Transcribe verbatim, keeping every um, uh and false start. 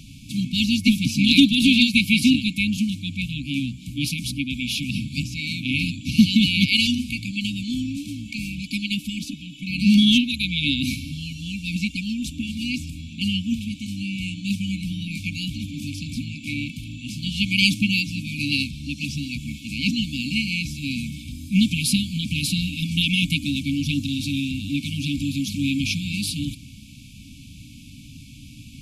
Tu poses és difícil. No t'ho poses és difícil que tens una còpia del guió i saps qui va dir això. Sí, eh? Era un que caminava molt, que va caminar força pel Priorat. Molt va caminar. Molt, molt. Va visitar molts pobles. En alguns va tindre més bona rebuda que en altres, però el sense que el senyor Gimenez Espinàs li va agradar la plaça de la Cortina. I és normal, eh? És una plaça, una plaça emblemàtica de que nosaltres, de que nosaltres ens trobem. Això és...